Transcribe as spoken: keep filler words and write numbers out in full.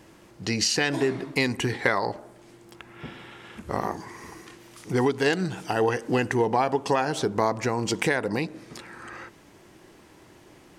descended into hell. Um, there were then, I went to a Bible class at Bob Jones Academy.